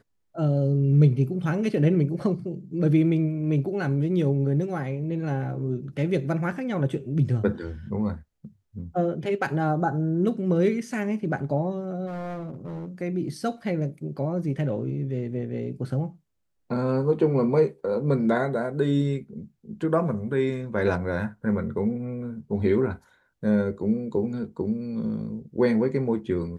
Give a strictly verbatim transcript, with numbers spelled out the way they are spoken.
Ờ, mình thì cũng thoáng cái chuyện đấy, mình cũng không không- bởi vì mình mình cũng làm với nhiều người nước ngoài nên là cái việc văn hóa khác nhau là chuyện bình thường. Bình thường, đúng rồi. Ừ. Ờ, thế bạn à, bạn lúc mới sang ấy thì bạn có ờ, cái bị sốc hay là có gì thay đổi về về về cuộc sống không? Ờ, nói chung là mới ờ, mình đã đã đi trước đó, mình cũng đi vài lần rồi á, thì mình cũng cũng hiểu rồi. Ờ, cũng cũng cũng ờ, quen với cái môi trường